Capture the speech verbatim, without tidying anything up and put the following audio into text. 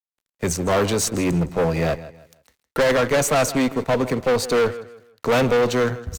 his largest lead in the poll yet. Greg, our guest last week, Republican pollster Glenn Bolger,